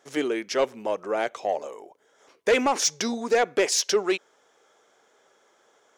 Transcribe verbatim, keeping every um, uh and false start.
village of Mudrak Hollow. They must do their best to reach...